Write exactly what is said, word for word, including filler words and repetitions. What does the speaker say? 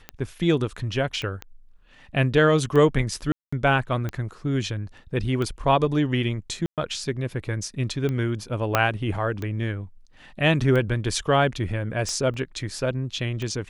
the field of conjecture, and Darrow's gropings threw him back on the conclusion that he was probably reading too much significance into the moods of a lad he hardly knew, and who had been described to him as subject to sudden changes of